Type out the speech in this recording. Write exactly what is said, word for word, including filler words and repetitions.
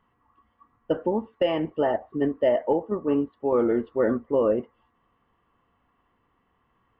The full-span flaps meant that over-wing spoilers were employed.